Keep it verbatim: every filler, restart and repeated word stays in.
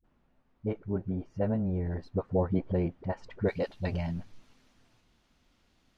It would be seven years before he played Test cricket again.